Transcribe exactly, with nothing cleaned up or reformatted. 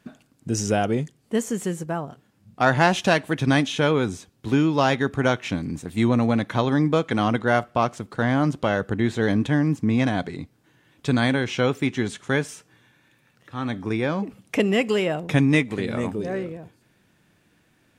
This is Abby. This is Isabella. Our hashtag for tonight's show is Blue Liger Productions. If you want to win a coloring book, an autographed box of crayons by our producer interns, me and Abby. Tonight our show features Chris Coniglio. Coniglio. Coniglio. Coniglio. There you go.